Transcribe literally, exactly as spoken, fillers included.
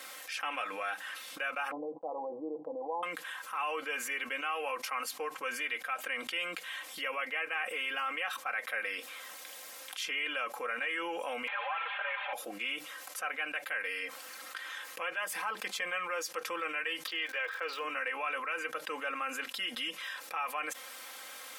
شامل و د بهرنیو چارو وزیر ټوني وانګ او د زیربناو او ترانسپورت وزیر کاترین کینګ یو ګډه اعلامیه خبره کړې چې له کورنیو او مینوالو سره خواخوږي څرګنده کړې. په داسې حال کې چې نن ورځ په ټوله نړۍ کې د ښځو نړیواله ورځ په توګه لمانځل کیږي، په افغانستان